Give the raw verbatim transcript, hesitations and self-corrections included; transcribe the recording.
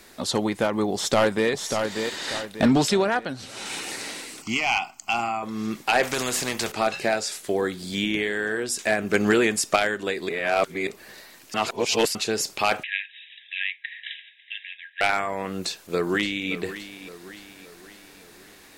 So we thought we will start this, start this, start this, and we'll see what happens. Yeah, um, I've been listening to podcasts for years and been really inspired lately. Yeah, we just podcasts like Around, The Read,